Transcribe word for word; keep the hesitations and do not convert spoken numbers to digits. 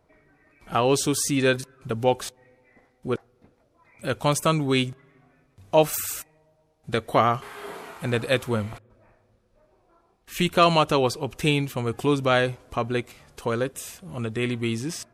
I also seeded the box with a constant weight of the quail and the earthworm. Fecal matter was obtained from a close-by public toilet on a daily basis.